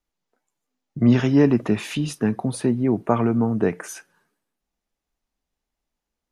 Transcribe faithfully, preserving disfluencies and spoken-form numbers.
Myriel était fils d'un conseiller au parlement d'Aix.